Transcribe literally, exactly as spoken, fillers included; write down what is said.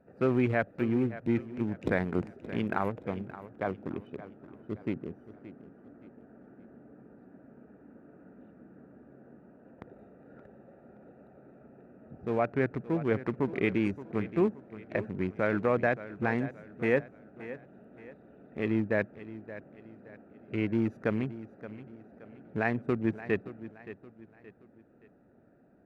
So we have to use these two triangles in our calculation to see this. So what we have to prove? We have to prove A D is equal to F B. So I will draw that line here. A D is that A D is coming. Line should be straight.